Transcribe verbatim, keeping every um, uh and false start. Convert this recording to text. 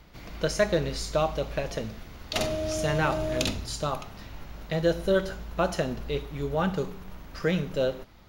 The second is stop the pattern, send out and stop. And the third button, if you want to print the